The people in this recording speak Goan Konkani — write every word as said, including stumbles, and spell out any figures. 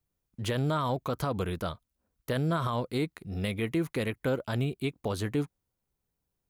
जेन्ना हांव कथा बरयतां, तेन्ना हांव एक नॅगेटिव्ह कॅरॅक्टर आनी एक पॉजिटिव्ह